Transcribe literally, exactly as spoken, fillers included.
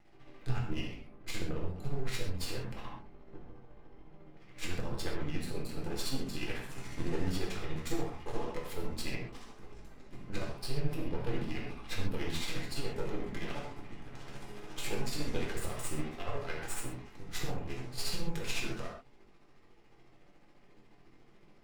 但你只能孤身前往，直到将一层层的细节连接成壮阔的风景，让坚定的背影成为世界的目标。全新雷克萨斯 R X 创立新的时代。